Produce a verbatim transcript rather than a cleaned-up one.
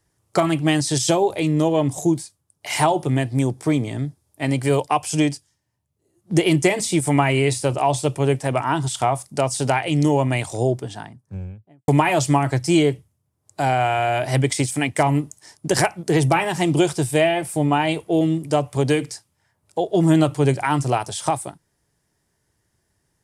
kan ik mensen zo enorm goed helpen met Meal Premium. En ik wil absoluut... De intentie voor mij is dat als ze dat product hebben aangeschaft, dat ze daar enorm mee geholpen zijn. Mm. Voor mij als marketeer uh, heb ik zoiets van, ik kan, er, ga, er is bijna geen brug te ver voor mij om dat product, om hun dat product aan te laten schaffen.